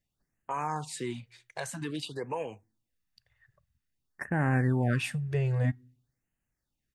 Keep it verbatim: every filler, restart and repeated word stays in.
Ah, sei. Essa The Witcher é bom? Cara, eu acho bem legal.